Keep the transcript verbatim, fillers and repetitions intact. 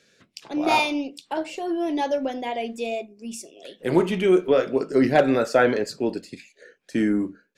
And wow. then I'll show you another one that I did recently. And what'd you do? What, what, you had an assignment in school to teach to